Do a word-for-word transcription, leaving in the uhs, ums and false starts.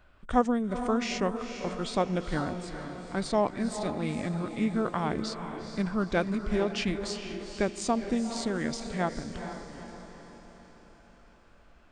Covering the first shook of her sudden appearance, I saw instantly in her eager eyes, in her deadly pale cheeks, that something serious had happened.